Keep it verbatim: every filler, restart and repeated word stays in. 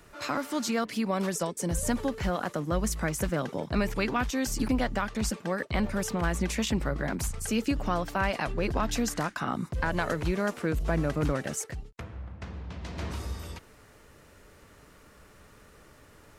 Powerful G L P one results in a simple pill at the lowest price available. And with Weight Watchers, you can get doctor support and personalized nutrition programs. See if you qualify at weight watchers dot com. Ad not reviewed or approved by Novo Nordisk.